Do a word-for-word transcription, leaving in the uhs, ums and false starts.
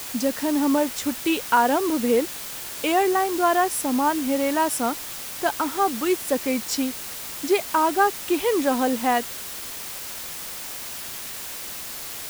जखन हमर छुट्टी आरम्भ भेल एयरलाइन द्वारा सामान हेरयलासँ तँ अहाँ बुझि सकैत छी जे आगाँ केहन रहल होयत।